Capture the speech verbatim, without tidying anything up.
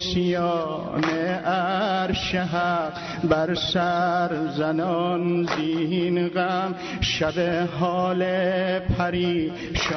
سیان عرش حق بر سر زنان زین غم شب حال پری